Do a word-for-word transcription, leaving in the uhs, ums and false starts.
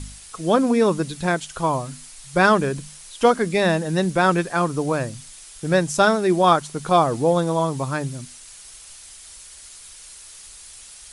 One wheel of the detached car bounded, struck again, and then bounded out of the way. The men silently watched the car rolling along behind them.